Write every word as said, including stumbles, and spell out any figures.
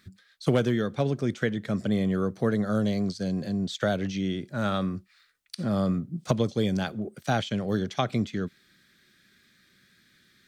So whether you're a publicly traded company and you're reporting earnings and, and strategy um, um, publicly in that w- fashion, or you're talking to your